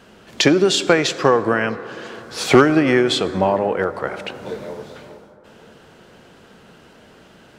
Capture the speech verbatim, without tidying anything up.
to the space program through the use of model aircraft.